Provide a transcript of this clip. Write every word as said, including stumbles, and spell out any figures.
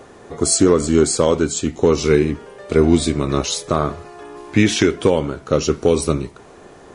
ako silazi joj sa odeće i kože i preuzima naš stan. Piši o tome, kaže poznanik.